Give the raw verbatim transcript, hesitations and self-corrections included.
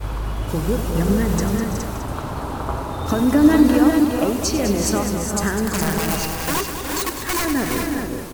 고급 명란젓. 건강한 기업 에이치엠에서 장 건강 하나하나